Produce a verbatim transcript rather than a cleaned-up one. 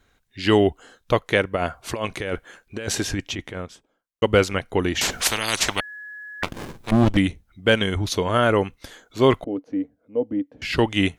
Joe, Tuckerba, Flanker, Dances with Chickens, Gabez McCollish, Szarácsi, Woody, Benő huszonhárom, Zorkóci, Nobit, Sogi,